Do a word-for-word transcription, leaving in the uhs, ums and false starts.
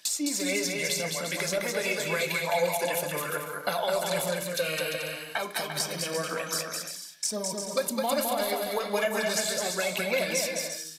season is in here somewhere because everybody is ranking all of the different order, uh, all of the different uh, outcomes in their orderings. So let's modify whatever this uh, ranking is